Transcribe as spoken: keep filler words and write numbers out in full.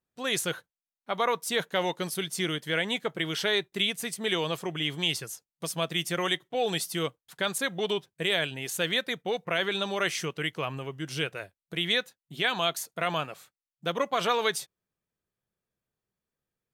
Плейсах. Оборот тех, кого консультирует Вероника, превышает тридцать миллионов рублей в месяц. Посмотрите ролик полностью. В конце будут реальные советы по правильному расчету рекламного бюджета. Привет, я Макс Романов. Добро пожаловать